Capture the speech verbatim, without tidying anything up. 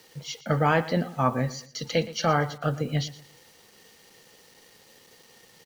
arrived in August to take charge of the instrument.